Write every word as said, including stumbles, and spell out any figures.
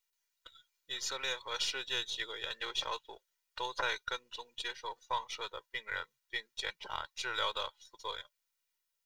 以色列和世界几个研究小组都在跟踪接受放射的病人并检查治疗的副作用。